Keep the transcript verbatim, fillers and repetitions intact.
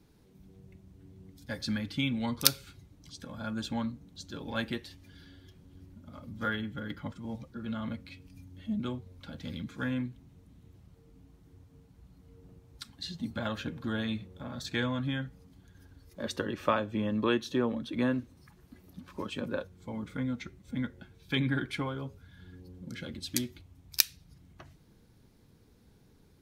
X M eighteen Wharncliffe. Still have this one. Still like it. Uh, very, very comfortable, ergonomic handle. Titanium frame. This is the Battleship Gray uh, scale on here. S thirty-five V N blade steel once again. Of course, you have that forward finger finger finger choil. I wish I could speak.